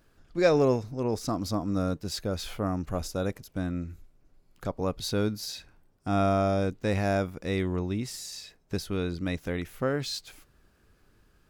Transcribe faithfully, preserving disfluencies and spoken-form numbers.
We got a little little something something to discuss from Prosthetic. It's been a couple episodes. Uh, they have a release. This was May thirty-first.